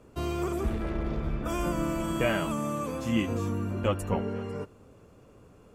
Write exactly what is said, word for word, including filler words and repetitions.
down g h dot com